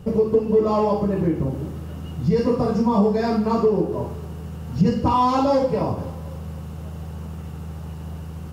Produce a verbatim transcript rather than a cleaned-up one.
को तुम बुलाओ अपने बेटों को। ये तो तर्जुमा हो गया ना दो का। ये तालो क्या है?